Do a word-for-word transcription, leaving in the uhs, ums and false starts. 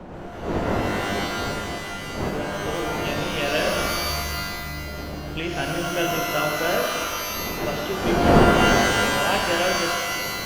Please uninstall this software. First, you watch error